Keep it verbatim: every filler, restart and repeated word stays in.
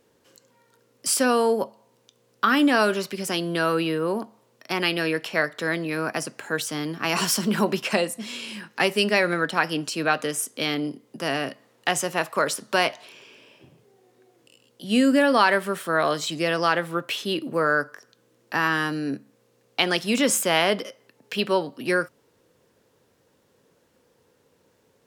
So I know, just because I know you and I know your character and you as a person, I also know because I think I remember talking to you about this in the S F F course, but you get a lot of referrals, you get a lot of repeat work, um, and like you just said, people, you're